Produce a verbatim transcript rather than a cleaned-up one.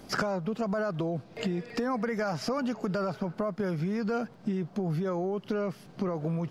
caso do trabalhador, que tem a obrigação de cuidar da sua própria vida e, por via outra, por algum motivo,